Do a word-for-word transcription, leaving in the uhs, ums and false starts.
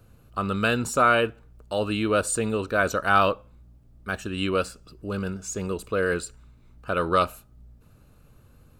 On the men's side, all the U S singles guys are out. Actually, the U S women singles players had a rough